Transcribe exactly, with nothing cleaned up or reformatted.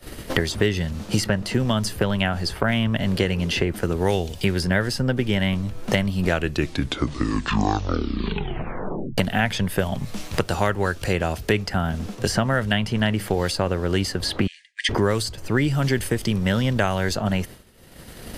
There's Vision. He spent two months filling out his frame and getting in shape for the role. He was nervous in the beginning, then he got addicted to the adrenaline. An action film, but the hard work paid off big time. The summer of nineteen ninety-four saw the release of Speed, which grossed three hundred fifty million dollars on a